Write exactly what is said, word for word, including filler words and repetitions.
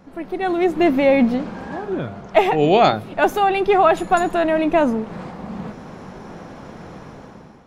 Porque ele é Luiz de verde. Olha. Boa. Eu sou o Link roxo, o Panetone é o Link azul.